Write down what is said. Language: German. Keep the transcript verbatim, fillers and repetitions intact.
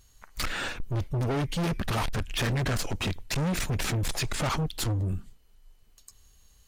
Mit Neugier betrachtet Jenny das Objektiv mit fünfzigfachem Zoom.